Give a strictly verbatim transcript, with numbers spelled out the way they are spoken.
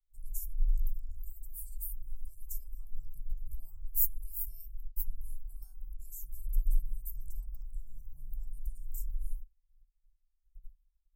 一千版好了，那它就是一属于一个一千号码的版画，是对不对？呃，那么也许可以当成你的传家宝，又有文化的特质。